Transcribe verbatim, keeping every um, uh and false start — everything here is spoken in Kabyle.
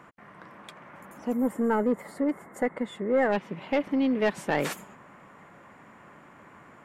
Tamurt-nneɣ di tefsut tettakk acbi ɣer tebḥirt n Universal.